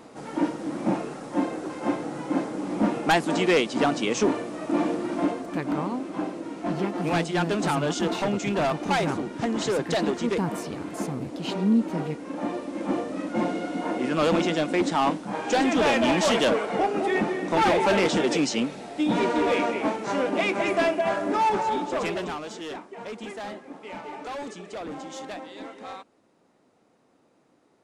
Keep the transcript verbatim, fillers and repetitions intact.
慢速机队即将结束。另外，即将登场的是空军的快速喷射战斗机队。李总统认为先生非常专注地凝视着空中分列式的进行。第一梯队是 A T 三高级。首先登场的是 A T 三高级教练机时代。